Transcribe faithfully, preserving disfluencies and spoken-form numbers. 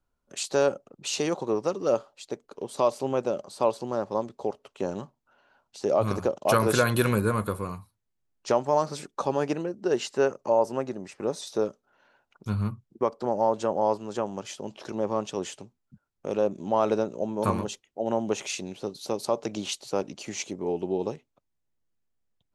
İşte bir şey yok o kadar da işte o sarsılmaya da sarsılmaya falan bir korktuk yani. İşte arkadaki Ha, cam arkadaş falan girmedi değil mi kafana? cam falan kama girmedi de işte ağzıma girmiş biraz. İşte Hı hı. bir baktım ağ- cam, ağzımda cam var işte onu tükürmeye falan çalıştım. Öyle mahalleden Tamam. on on beş kişinin saat, saat de geçti saat iki üç gibi oldu bu olay.